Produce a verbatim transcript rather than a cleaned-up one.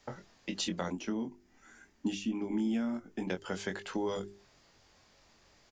Ichibancho, Nishinomiya in der Präfektur